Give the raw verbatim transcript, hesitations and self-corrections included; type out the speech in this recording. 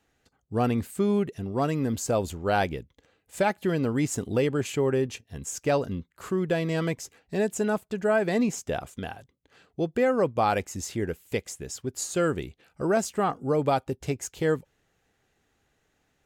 running food and running themselves ragged. Factor in the recent labor shortage and skeleton crew dynamics, and it's enough to drive any staff mad. Well, Bear Robotics is here to fix this with Servy, a restaurant robot that takes care of